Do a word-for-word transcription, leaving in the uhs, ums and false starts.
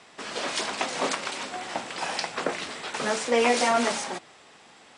Let's lay her down this way.